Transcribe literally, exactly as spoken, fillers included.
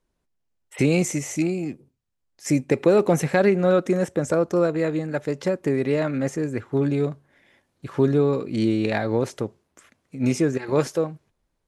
Sí, sí, sí. Si te puedo aconsejar y no lo tienes pensado todavía bien la fecha, te diría meses de julio y julio y agosto, inicios de agosto.